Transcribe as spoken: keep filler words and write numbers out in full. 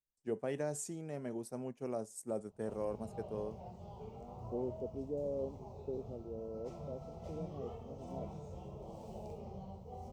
Yo para ir al cine me gustan mucho las, las de terror más que todo. Pues te pilló, te salió, estás en estreno de Nacional.